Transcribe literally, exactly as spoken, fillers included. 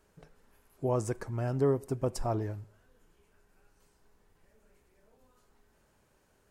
was the commander of the battalion.